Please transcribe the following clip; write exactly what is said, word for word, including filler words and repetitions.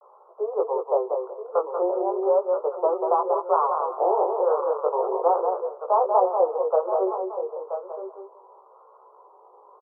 Suitable stations from Premium Goods to Stone Chapel Flowers and irresistible events. Start by Station thirty-three.